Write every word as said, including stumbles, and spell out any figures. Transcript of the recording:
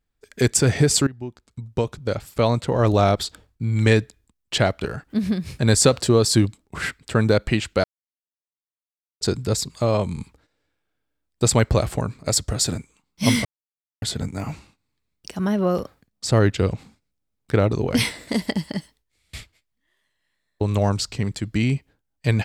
it's a history book book that fell into our laps mid chapter, mm-hmm. and it's up to us to turn that page back. So that's um that's my platform as a president. I'm president now. Got my vote. Sorry, Joe. Get out of the way. Norms came to be, and